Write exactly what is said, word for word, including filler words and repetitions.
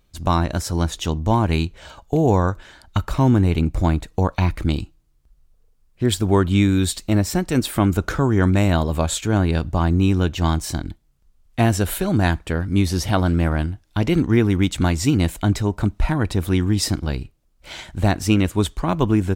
by a celestial body or a culminating point or acme. Here's the word used in a sentence from the Courier Mail of Australia by Neela Johnson. As a film actor, muses Helen Mirren, I didn't really reach my zenith until comparatively recently. That zenith was probably the